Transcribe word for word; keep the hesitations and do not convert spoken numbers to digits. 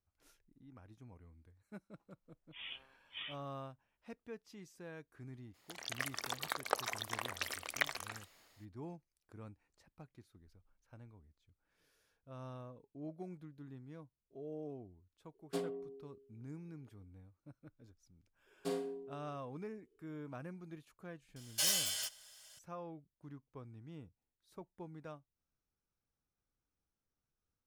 이 말이 좀 어려운데. 어, 햇볕이 있어야 그늘이 있고 그늘이 있어야 햇볕이 존재하지 않겠죠. 네, 우리도 그런 쳇바퀴 속에서 사는 거겠죠. 어, 오공이이님이요. 오, 첫 곡 시작부터 늠름 좋네요. 하셨습니다. 아, 오늘 그 많은 분들이 축하해 주셨는데 사오구육번님이 속보입니다.